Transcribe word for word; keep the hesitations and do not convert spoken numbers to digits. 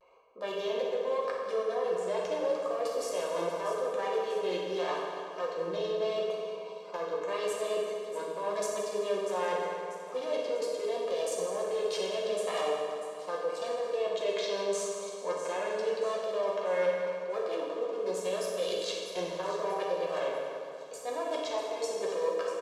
By the end of the book, you'll know exactly what cars to sell and how to write it in the idea, how to name it, how to price it, what bonus material to add, who you do student tests and what their challenges are, how to handle the objections, what guarantee to add to the offer, what to include in the sales page, and how to over-deliver. Some of the chapters in the book